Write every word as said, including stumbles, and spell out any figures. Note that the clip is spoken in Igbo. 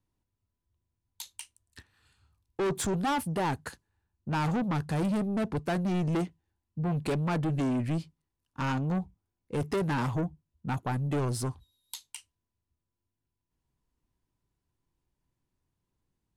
Otu NAFDAC na-ahụ maka ihe mmepụta niile bụ nke mmadụ na-eri, aṅụ, ete n'ahụ nakwa ndị ọzọ.